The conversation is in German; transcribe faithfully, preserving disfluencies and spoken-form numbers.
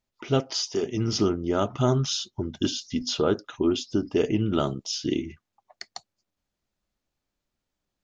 Platz der Inseln Japans und ist die zweitgrößte der Inlandsee.